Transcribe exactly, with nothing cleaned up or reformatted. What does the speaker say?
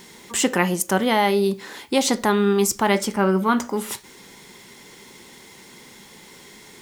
Przykra historia i jeszcze tam jest parę ciekawych wątków.